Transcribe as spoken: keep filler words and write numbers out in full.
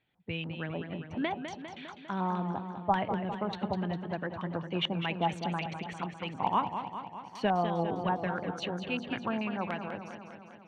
being really intimate. Um, but in the first couple minutes of every conversation, my guest and I take something off. So whether it's your engagement ring or whether it's